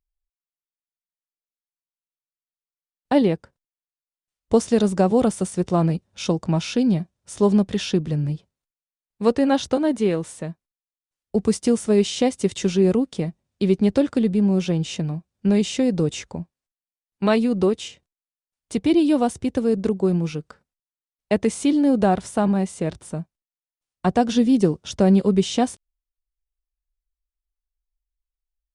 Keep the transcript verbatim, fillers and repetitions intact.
Олег. После разговора со Светланой шел к машине, словно пришибленный. Вот и на что надеялся. Упустил свое счастье в чужие руки, и ведь не только любимую женщину, но еще и дочку. Мою дочь. Теперь ее воспитывает другой мужик. Это сильный удар в самое сердце. А также видел, что они обе счастливы.